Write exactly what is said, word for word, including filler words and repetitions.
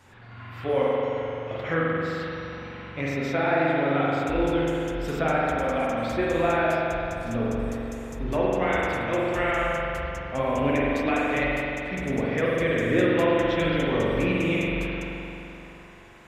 for a purpose. In societies where a lot smoother, societies where a lot more civilized, no low crime to no crime. Um, when it was like that, people were healthier, they lived longer, children were obedient.